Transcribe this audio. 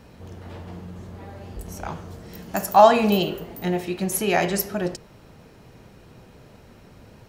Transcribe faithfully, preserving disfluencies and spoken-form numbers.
So that's all you need. And if you can see, I just put a